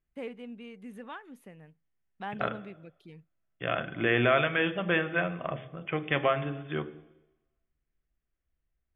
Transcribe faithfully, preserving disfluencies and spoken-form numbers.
Sevdiğin bir dizi var mı senin? Ben de ona Ya, bir bakayım. yani Leyla ile Mecnun'a benzeyen aslında çok yabancı dizi yok.